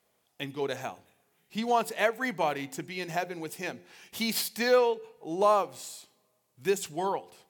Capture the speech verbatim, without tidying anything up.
and go to hell. He wants everybody to be in heaven with him. He still loves this world.